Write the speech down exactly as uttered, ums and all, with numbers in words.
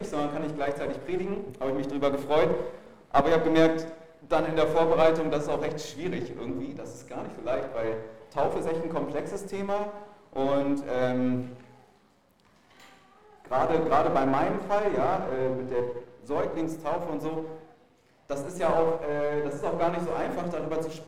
sondern kann ich gleichzeitig predigen, habe ich mich darüber gefreut. Aber ich habe gemerkt, dann in der Vorbereitung, das ist auch recht schwierig irgendwie, das ist gar nicht so leicht, weil Taufe ist echt ein komplexes Thema und ähm, gerade, gerade bei meinem Fall, ja, äh, mit der Säuglingstaufe und so, das ist ja auch, äh, das ist auch gar nicht so einfach, darüber zu sprechen.